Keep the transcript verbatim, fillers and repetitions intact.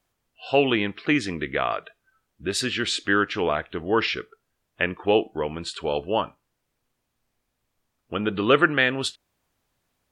holy and pleasing to God. This is your spiritual act of worship. End quote, Romans twelve one. When the delivered man was